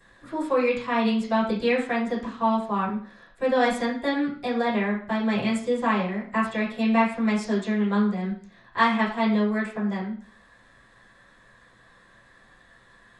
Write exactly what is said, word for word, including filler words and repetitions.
Grateful for your tidings about the dear friends at the Hall Farm, for though I sent them a letter by my aunt's desire, after I came back from my sojourn among them, I have had no word from them.